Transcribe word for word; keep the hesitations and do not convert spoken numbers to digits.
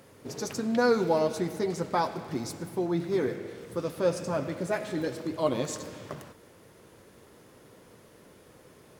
It's just to know one or two things about the piece before we hear it for the first time, because actually, let's be honest,